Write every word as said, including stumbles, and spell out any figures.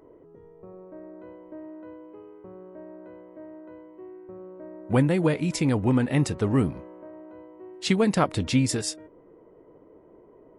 When they were eating, a woman entered the room. She went up to Jesus